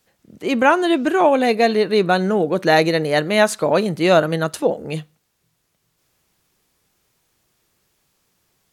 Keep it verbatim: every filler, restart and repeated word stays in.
Ibland är det bra att lägga ribban något lägre ner, men jag ska inte göra mina tvång.